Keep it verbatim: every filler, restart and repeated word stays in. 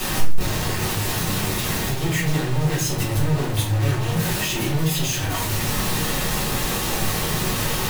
Étudiant à l'université Humboldt de Berlin chez Emil Fischer.